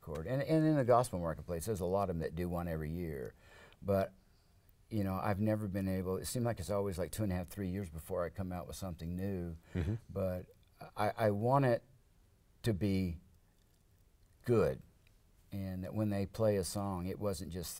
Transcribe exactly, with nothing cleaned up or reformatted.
record. And, and in the gospel marketplace, there's a lot of them that do one every year. But, you know, I've never been able, it seemed like it's always like two and a half, three years before I come out with something new. Mm-hmm. But I, I want it to be good. And that when they play a song, it wasn't just